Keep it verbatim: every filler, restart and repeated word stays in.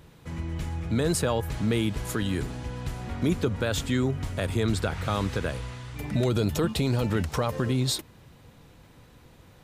Men's health made for you. Meet the best you at hims dot com today. More than thirteen hundred properties,